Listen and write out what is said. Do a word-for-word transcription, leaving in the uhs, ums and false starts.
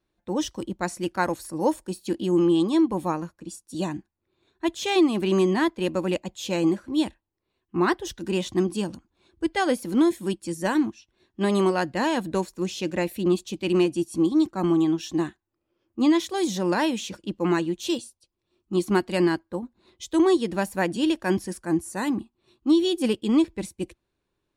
картошку и пасли коров с ловкостью и умением бывалых крестьян. Отчаянные времена требовали отчаянных мер. Матушка грешным делом пыталась вновь выйти замуж, но немолодая вдовствующая графиня с четырьмя детьми никому не нужна. Не нашлось желающих и по мою честь. Несмотря на то, что мы едва сводили концы с концами, не видели иных перспектив,